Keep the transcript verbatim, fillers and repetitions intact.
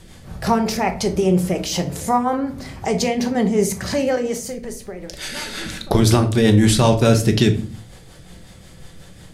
contracted the infection from a gentleman who's clearly a super spreader. Queensland ve New South Wales'teki